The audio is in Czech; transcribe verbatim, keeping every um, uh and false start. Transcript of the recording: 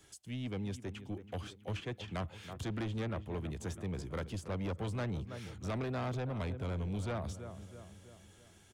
ve městečku Ošečna, přibližně na polovině cesty mezi Vratislaví a Poznaní. Za mlynářem, majitelem muzea